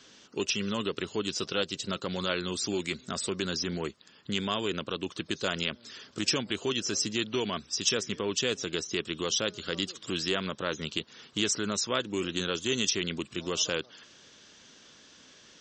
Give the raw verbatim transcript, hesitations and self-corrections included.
Очень много приходится тратить на коммунальные услуги, особенно зимой. Немало и на продукты питания. Причем приходится сидеть дома. Сейчас не получается гостей приглашать и ходить к друзьям на праздники. Если на свадьбу или день рождения чего-нибудь приглашают,